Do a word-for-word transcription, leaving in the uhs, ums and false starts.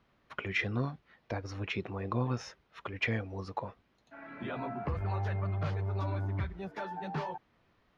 Включено. Так звучит мой голос. Включаю музыку. Я могу просто молчать, потом но если как мне скажут, нет дров.